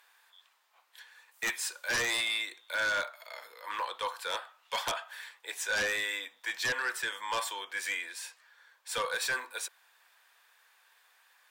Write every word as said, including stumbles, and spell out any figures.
It's a, uh, I'm not a doctor, but it's a degenerative muscle disease. So